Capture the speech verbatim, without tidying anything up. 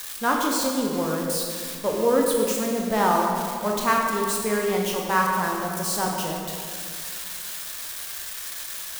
Not just any words, but words which ring a bell or tap the experiential background of the subject.